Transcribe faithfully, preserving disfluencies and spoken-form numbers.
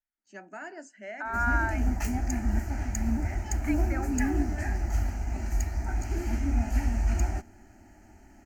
Tinha várias regras. Ai. Tem que ter um